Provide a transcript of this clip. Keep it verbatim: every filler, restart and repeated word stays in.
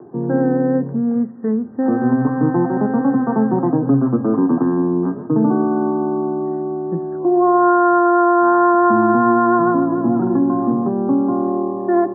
satisfeita. Ce soir